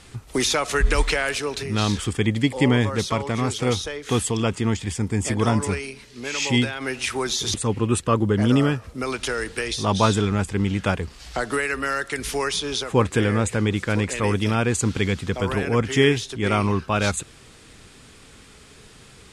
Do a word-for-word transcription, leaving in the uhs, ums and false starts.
N-am suferit victime de partea noastră, toți soldații noștri sunt în siguranță și s-au produs pagube minime la bazele noastre militare. Forțele noastre americane extraordinare sunt pregătite pentru orice. Iranul pare a